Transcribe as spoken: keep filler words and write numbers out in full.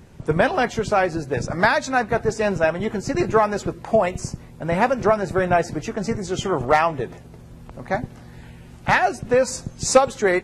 The mental exercise is this. Imagine I've got this enzyme, and you can see they've drawn this with points, and they haven't drawn this very nicely, but you can see these are sort of rounded. Okay? As this substrate